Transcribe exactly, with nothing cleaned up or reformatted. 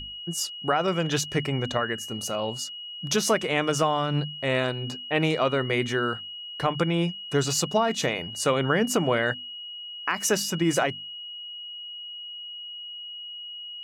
rather than just picking the targets themselves. Just like Amazon and any other major company, there's a supply chain. So in ransomware, access to these I